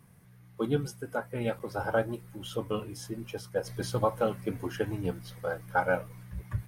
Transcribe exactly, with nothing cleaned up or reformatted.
Po něm zde také jako zahradník působil i syn české spisovatelky Boženy Němcové Karel.